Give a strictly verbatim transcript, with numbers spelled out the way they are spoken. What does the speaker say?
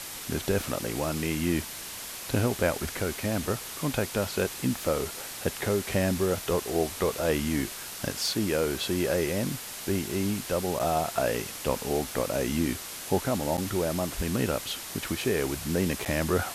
There's definitely one near you. To help out with CoCanberra, contact us at info at co canberra dot org dot a u. That's C O C A N B E R R A dot org dot a u. Or come along to our monthly meetups, which we share with NINA Canberra